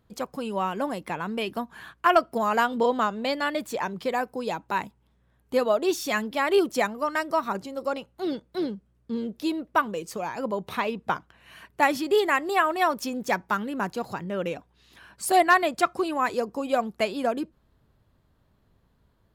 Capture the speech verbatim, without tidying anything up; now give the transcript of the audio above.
足快活，拢会甲咱骂讲，啊，著寒人无嘛，毋免安尼一暗起来几啊摆，对无？你上惊你有讲讲，咱讲校长都讲你，嗯嗯，毋紧放袂出来，还无歹放。但是你若尿尿真食饭，你嘛足烦恼了。所以咱会足快活，要规用第一咯，你